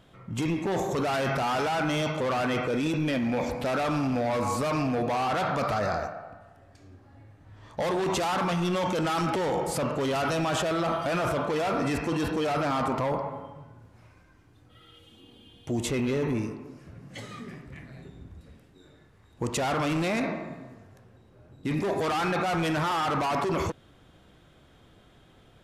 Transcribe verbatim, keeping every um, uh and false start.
जिनको खुदाए ताला ने कुरान करीम में मुहतरम, मुअज़्ज़म, मुबारक बताया है। और वो चार महीनों के नाम तो सबको याद है माशाअल्लाह, है ना? सबको याद है? जिसको जिसको याद है हाथ उठाओ। पूछेंगे अभी वो चार महीने जिनको कुरान ने कहा मिनहा अरबातुन